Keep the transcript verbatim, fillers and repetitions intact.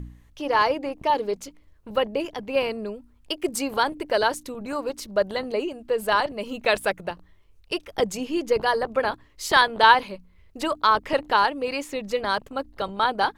ਕਿਰਾਏ ਦੇ ਘਰ ਵਿੱਚ ਵੱਡੇ ਅਧਿਐਨ ਨੂੰ ਇੱਕ ਜੀਵੰਤ ਕਲਾ ਸਟੂਡੀਓ ਵਿੱਚ ਬਦਲਣ ਲਈ ਇੰਤਜ਼ਾਰ ਨਹੀਂ ਕਰ ਸਕਦਾ। ਇੱਕ ਅਜਿਹੀ ਜਗ੍ਹਾ ਲੱਭਣਾ ਸ਼ਾਨਦਾਰ ਹੈ ਜੋ ਆਖ਼ਰਕਾਰ ਮੇਰੇ ਸਿਰਜਣਾਤਮਕ ਕੰਮਾਂ ਦਾ